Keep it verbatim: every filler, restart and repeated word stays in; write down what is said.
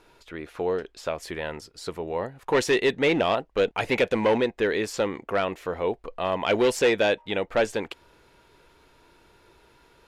for South Sudan's civil war. Of course, it, it may not, but I think at the moment there is some ground for hope. Um, I will say that, you know, President